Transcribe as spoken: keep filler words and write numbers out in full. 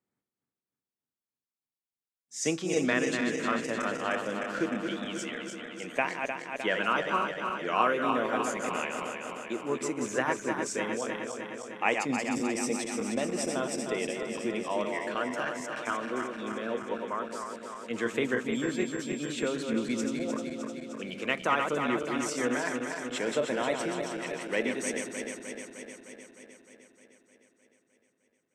Syncing and managing your content on iPhone couldn't be easier. In fact, if you have an iPod, you already know how to sync an iPhone. It works exactly the same way. iTunes easily syncs tremendous amounts of data, including all of your contacts, calendar, email, bookmarks, and your favorite music, T V shows, movies, and more. When you connect iPhone to your P C or Mac, it shows up in iTunes and it's ready to sync.